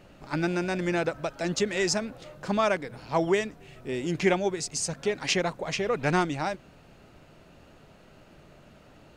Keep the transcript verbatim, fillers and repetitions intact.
Annan mina battanchim esam kamara hawen inkiramo bes isaken asherakku ashero danami ha